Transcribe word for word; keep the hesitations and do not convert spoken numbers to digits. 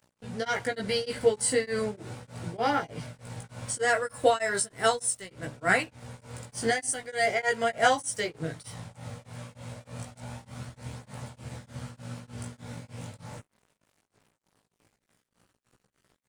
not going to be equal to y. So that requires an else statement, right? So next I'm going to add my else statement.